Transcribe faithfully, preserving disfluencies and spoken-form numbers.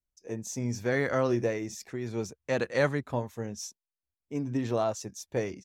and since very early days, Chris was at every conference in the digital asset space.